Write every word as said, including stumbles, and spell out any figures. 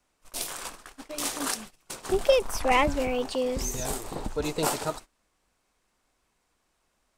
What are you thinking? I think it's raspberry juice. Yeah. What do you think the cup's